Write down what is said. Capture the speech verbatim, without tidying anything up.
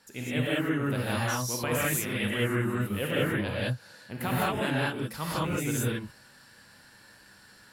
in every room of the house, well, basically in every room, everywhere, and couple that with companies that